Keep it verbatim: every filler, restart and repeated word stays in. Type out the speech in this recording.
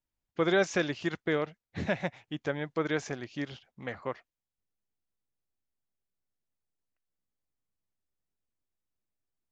Podrías elegir peor y también podrías elegir mejor.